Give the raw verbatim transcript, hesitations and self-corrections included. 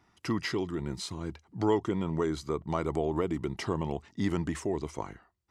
Two children inside, broken in ways that might have already been terminal even before the fire.